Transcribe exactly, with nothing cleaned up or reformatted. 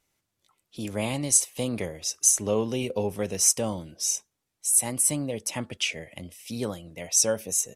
He ran his fingers slowly over the stones, sensing their temperature and feeling their surfaces.